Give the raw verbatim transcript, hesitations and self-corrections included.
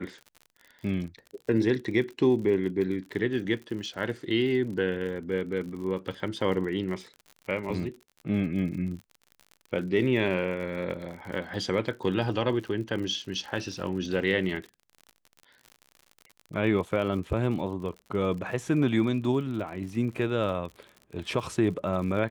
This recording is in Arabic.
إمم. نزلت جِبته بال بالcredit جِبت مش عارف إيه ب ب ب ب بخمسة وأربعين مثلًا، فاهم إمم. قصدي؟ إمم، إمم، إمم. فالدنيا ح حساباتك كلّها ضربت وأنت مش مش حاسس أو مش دريان يعني. أيوه فعلًا فاهم قصدك، باحس إن اليومين دول عايزين كده الشخص يبقى مرك